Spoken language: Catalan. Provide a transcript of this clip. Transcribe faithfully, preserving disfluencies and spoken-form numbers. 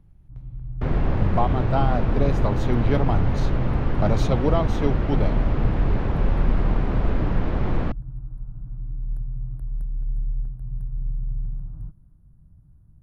Va matar a tres dels seus germans per assegurar el seu poder.